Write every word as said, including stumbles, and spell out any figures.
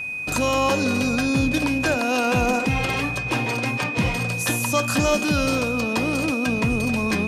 Kalbimde sakladım